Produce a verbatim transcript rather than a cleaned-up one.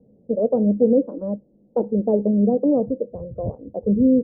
แต่ว่าตอนนี้ปูไม่สามารถตัดสินใจตรงนี้ได้ต้องรอผู้จัดการก่อนแต่คุณพี่